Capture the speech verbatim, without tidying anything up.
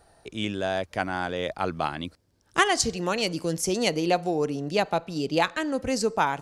il canale Albani. Alla cerimonia di consegna dei lavori in via Papiria hanno preso parte